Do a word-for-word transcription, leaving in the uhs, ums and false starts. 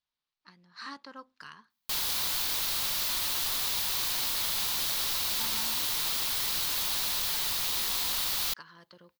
あのハートロッカーハートロッ